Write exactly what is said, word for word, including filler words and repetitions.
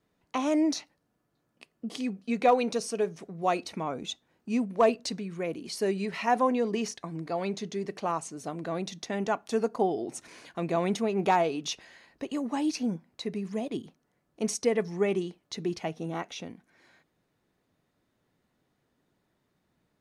And you you go into sort of wait mode. You wait to be ready. So you have on your list, I'm going to do the classes, I'm going to turn up to the calls, I'm going to engage. But you're waiting to be ready instead of ready to be taking action.